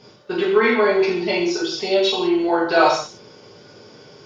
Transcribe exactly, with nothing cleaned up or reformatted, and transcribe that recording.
The debris ring contains substantially more dust